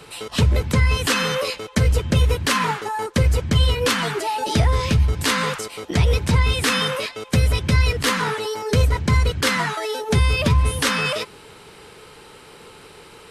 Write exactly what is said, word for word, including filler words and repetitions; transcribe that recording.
Hypnotizing, could you be the devil? Could you be an angel? Your touch, magnetizing, feels like I am floating, leaves my body glowing.